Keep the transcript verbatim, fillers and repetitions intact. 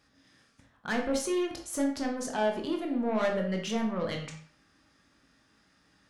I perceived symptoms of even more than the general interest